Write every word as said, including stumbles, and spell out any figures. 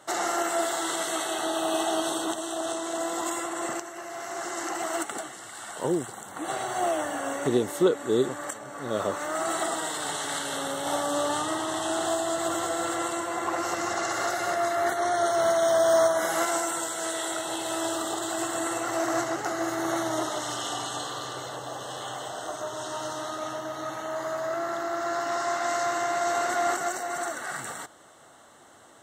Oh, he didn't flip, did he? No.